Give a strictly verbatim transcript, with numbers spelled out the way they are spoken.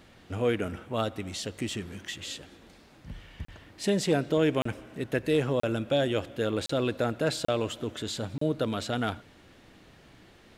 hoidon vaativissa kysymyksissä. Sen sijaan toivon, että T H L:n pääjohtajalle sallitaan tässä alustuksessa muutama sana